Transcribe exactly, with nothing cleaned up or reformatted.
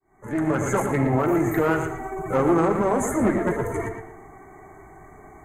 Bring myself in one of these guys. Uh, well, I'll